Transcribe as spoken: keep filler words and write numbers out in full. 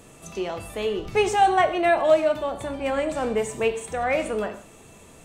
D L C. Be sure to let me know all your thoughts and feelings on this week's stories, and let's